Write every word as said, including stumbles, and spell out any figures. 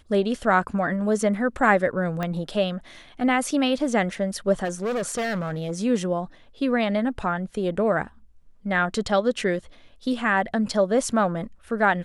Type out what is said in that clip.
Lady Throckmorton was in her private room when he came, and as he made his entrance with as little ceremony as usual, he ran in upon Theodora. Now, to tell the truth, he had, until this moment, forgotten